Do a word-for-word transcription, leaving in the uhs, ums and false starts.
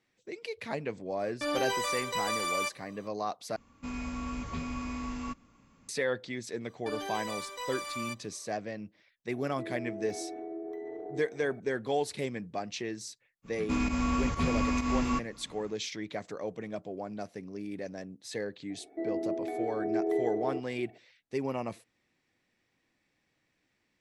think it kind of was, but at the same time, it was kind of a lopsided. Syracuse in the quarterfinals, thirteen to seven. They went on kind of this, their, their, their goals came in bunches. They went for like a twenty minute scoreless streak after opening up a one nothing lead. And then Syracuse built up a four one lead. They went on a